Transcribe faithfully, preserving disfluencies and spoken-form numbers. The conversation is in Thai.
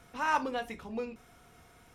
ภาพมึงอะสิทธิ์ของมึง